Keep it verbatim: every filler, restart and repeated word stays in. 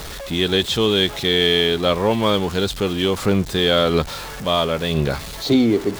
y el hecho de que la Roma de mujeres perdió frente al Vålerenga. Sí, efectivamente.